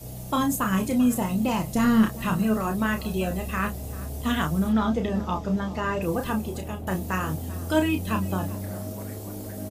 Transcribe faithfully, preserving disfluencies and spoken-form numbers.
ตอนสายจะมีแสงแดดจ้าทำให้ร้อนมากทีเดียวนะคะถ้าหากว่าน้องๆจะเดินออกกำลังกายหรือว่าทำกิจกรรมต่างๆก็รีบทำตอน